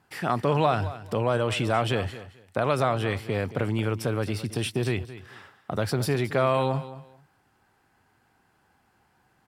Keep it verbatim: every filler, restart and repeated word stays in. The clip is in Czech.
A tohle, tohle je další zážeh. Tenhle zážeh je první v roce dva tisíce čtyři. A tak jsem si říkal,